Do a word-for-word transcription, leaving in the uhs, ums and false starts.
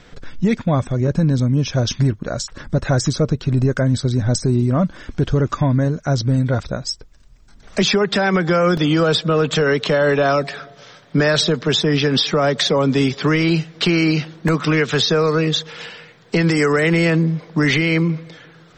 یک موفقیت نظامی چشمگیر بوده است و تأسیسات کلیدی غنیسازی هسته‌ای ایران به طور کامل از بین رفته است. A short time ago, the U S military carried out massive precision strikes on the three key nuclear facilities in the Iranian regime,